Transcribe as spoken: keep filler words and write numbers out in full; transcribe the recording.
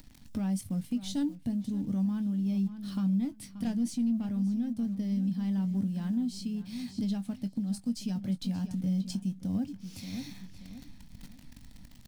Prize for Fiction pentru romanul ei Hamnet, tradus și în limba română, tot de Mihaela Buruiană și deja foarte cunoscut și apreciat de cititori.